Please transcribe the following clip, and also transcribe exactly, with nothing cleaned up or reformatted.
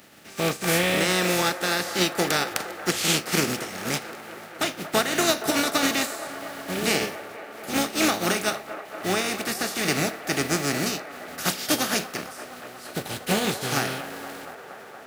そうですね。ね、もう新しい子がうちに来るみたいなね。はい、バレルはこんな感じです。で、この今俺が親指と人差し指で持ってる部分にカットが入ってます。カットなんですね。はい。